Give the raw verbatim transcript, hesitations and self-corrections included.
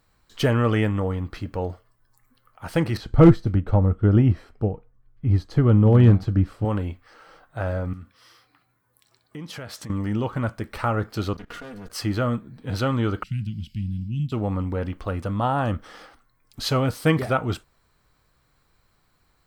generally annoying people. I think he's supposed to be comic relief, but he's too annoying to be funny. Um, interestingly, looking at the characters or the credits, his own his only other credit was being in Wonder Woman, where he played a mime. So I think yeah. that was